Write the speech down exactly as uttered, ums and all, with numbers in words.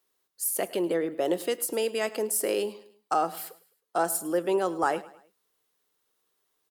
secondary benefits, maybe I can say, of us living a life